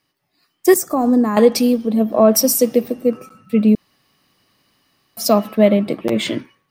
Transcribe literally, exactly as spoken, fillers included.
This commonality would have also significantly reduced the cost of software integration.